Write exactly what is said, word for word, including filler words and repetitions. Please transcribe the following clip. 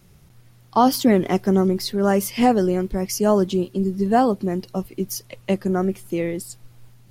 Austrian economics relies heavily on praxeology in the development of its economic theories.